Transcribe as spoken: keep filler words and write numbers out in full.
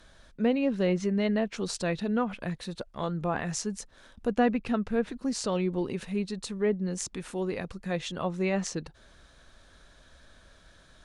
Many of these in their natural state are not acted on by acids, but they become perfectly soluble if heated to redness before the application of the acid.